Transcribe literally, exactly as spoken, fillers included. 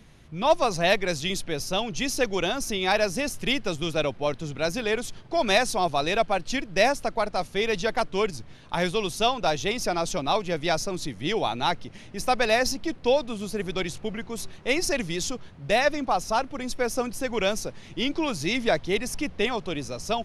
Novas regras de inspeção de segurança em áreas restritas dos aeroportos brasileiros começam a valer a partir desta quarta-feira, dia quatorze. A resolução da Agência Nacional de Aviação Civil, a ANAC, estabelece que todos os servidores públicos em serviço devem passar por inspeção de segurança, inclusive aqueles que têm autorização